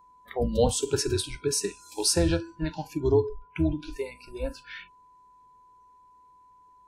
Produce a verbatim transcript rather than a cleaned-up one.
para um monstro Super C D Studio P C. Ou seja, ele configurou tudo que tem aqui dentro.